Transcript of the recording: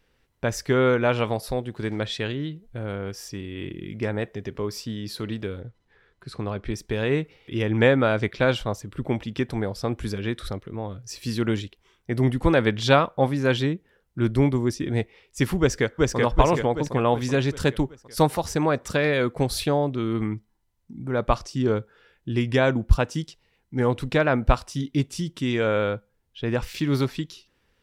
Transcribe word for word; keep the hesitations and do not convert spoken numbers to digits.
Parce que l'âge avançant du côté de ma chérie, euh, ses gamètes n'étaient pas aussi solides que ce qu'on aurait pu espérer. Et elle-même, avec l'âge, c'est plus compliqué de tomber enceinte, plus âgée, tout simplement. C'est physiologique. Et donc, du coup, on avait déjà envisagé le don d'ovocytes. Mais c'est fou parce que, parce qu'en en reparlant, je me rends compte qu'on l'a envisagé très tôt, sans forcément être très conscient de, de la partie euh, légale ou pratique. Mais en tout cas, la partie éthique et, euh, j'allais dire, philosophique